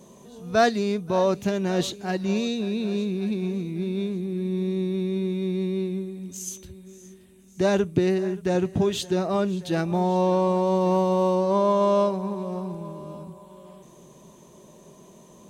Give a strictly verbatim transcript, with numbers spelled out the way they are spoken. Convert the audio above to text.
ولی باطنش علیست. در به در پشت آن جمال